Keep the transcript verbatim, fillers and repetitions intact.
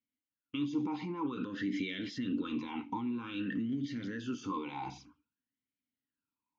En su página web oficial se encuentran online muchas de sus obras.